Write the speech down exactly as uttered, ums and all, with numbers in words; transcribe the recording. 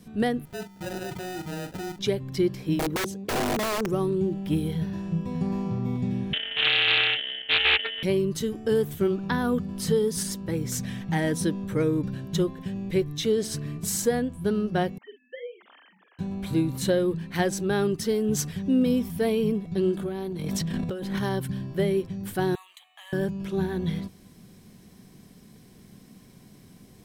meant rejected, he was in the wrong gear. Came to Earth from outer space as a probe, took pictures, sent them back to base. Pluto has mountains, methane and granite, but have they found a planet?